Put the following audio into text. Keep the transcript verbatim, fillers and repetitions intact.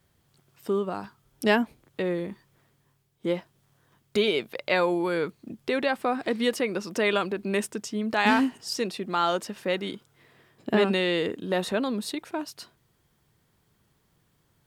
fødevarer. Ja. Øh, ja. Det er jo øh, det er jo derfor, at vi har tænkt os at tale om det den næste time. Der er sindssygt meget at tage fat i. Ja. Men øh, lad os høre noget musik først.